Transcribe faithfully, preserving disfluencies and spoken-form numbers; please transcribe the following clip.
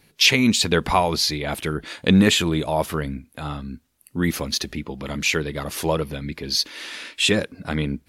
change to their policy after initially offering um, refunds to people, but I'm sure they got a flood of them because shit, I mean,